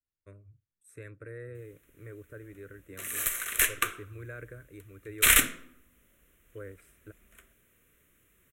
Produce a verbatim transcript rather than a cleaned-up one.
Siempre me gusta dividir el tiempo, porque si es muy larga y es muy tediosa, pues